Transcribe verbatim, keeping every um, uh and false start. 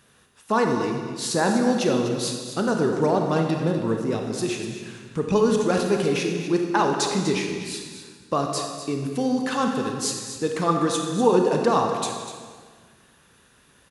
Finally, Samuel Jones, another broad-minded member of the opposition, proposed ratification without conditions, but in full confidence that Congress would adopt